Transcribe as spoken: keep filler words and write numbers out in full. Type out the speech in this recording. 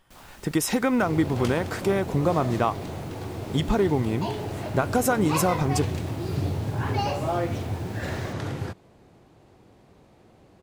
특히 세금 낭비 부분에 크게 공감합니다. 이팔일공 님, 낙하산 인사 방지